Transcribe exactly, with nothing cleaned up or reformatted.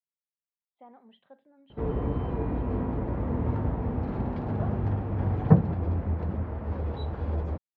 Seine umstrittenen Sch